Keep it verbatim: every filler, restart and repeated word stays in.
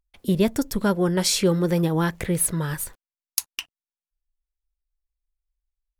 iria tũtugagwo nacio mũthenya wa Christmas.